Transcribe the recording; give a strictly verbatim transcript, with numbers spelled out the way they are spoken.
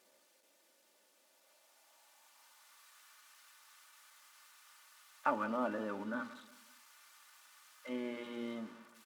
Ah, bueno, dale de una. Eh,